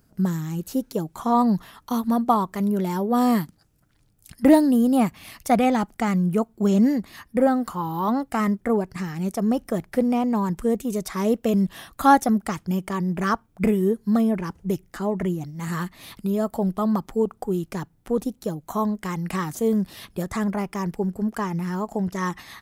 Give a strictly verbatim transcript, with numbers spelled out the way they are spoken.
หมายที่เกี่ยวข้องออกมาบอกกันอยู่แล้วว่าเรื่องนี้เนี่ยจะได้รับการยกเว้นเรื่องของการตรวจหาเนี่ยจะไม่เกิดขึ้นแน่นอนเพื่อที่จะใช้เป็นข้อจำกัดในการรับหรือไม่รับเด็กเข้าเรียนนะคะนี่ก็คงต้องมาพูดคุยกับผู้ที่เกี่ยวข้องกันค่ะซึ่งเดี๋ยวทางรายการภูมิคุ้มกันนะคะก็คงจะ